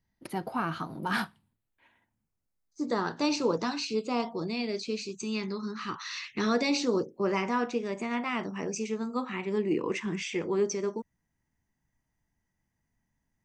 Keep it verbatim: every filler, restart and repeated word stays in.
在跨行吧。是的，但是我当时在国内的确实经验都很好，然后但是我我来到这个加拿大的话，尤其是温哥华这个旅游城市，我就觉得工